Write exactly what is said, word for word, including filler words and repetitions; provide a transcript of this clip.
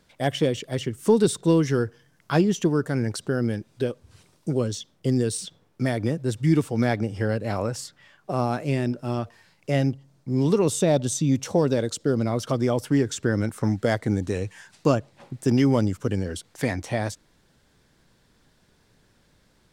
Actually, I, sh I should, full disclosure, I used to work on an experiment that was in this magnet, this beautiful magnet here at Alice. Uh, and, uh, and I'm a little sad to see you tore that experiment out. It's called the L three experiment from back in the day. But the new one you've put in there is fantastic.